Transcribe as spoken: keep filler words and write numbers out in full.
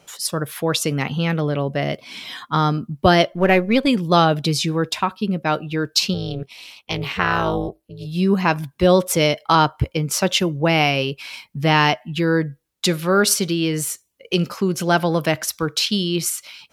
sort of forcing that hand a little bit. Um, but what I really loved is you were talking about your team and how you have built it up in such a way that your diversity is includes level of expertise